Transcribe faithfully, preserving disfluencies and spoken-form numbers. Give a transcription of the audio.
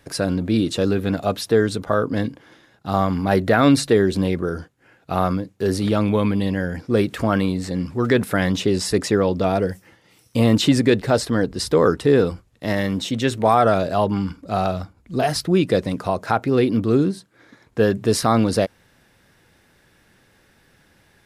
on the beach. I live in an upstairs apartment. Um, my downstairs neighbor um, is a young woman in her late twenties, and we're good friends. She has a six-year-old daughter, and she's a good customer at the store too. And she just bought an album uh, last week, I think, called Copulatin' Blues. The the song was